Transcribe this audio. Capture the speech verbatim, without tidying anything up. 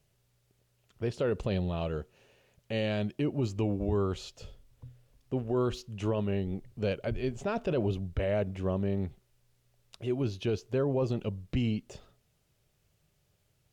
they started playing louder, and it was the worst, the worst drumming that, it's not that it was bad drumming. It was just, there wasn't a beat